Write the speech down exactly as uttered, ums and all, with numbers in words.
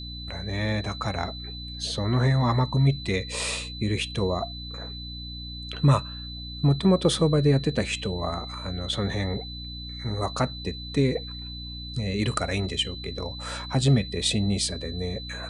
らね。だから、その辺を甘く見ている人は、まあ、もともと相場でやってた人は、あの、その辺分かってて、えー、いるからいいんでしょうけど、初めて新ニーサでね、あ